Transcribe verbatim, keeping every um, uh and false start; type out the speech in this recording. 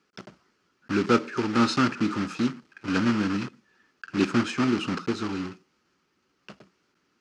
Le pape Urbain cinq lui confie, la même année, les fonctions de son trésorier.